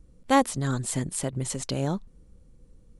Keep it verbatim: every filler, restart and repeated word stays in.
"That's nonsense," said Missus Dale.